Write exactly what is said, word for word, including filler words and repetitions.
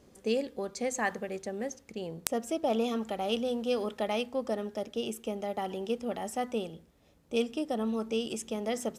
तेल और छः सात बड़े चम्मच क्रीम। सबसे पहले हम कढ़ाई लेंगे और कढ़ाई को गर्म करके इसके अंदर डालेंगे थोड़ा सा तेल। तेल के गर्म होते ही इसके अंदर सब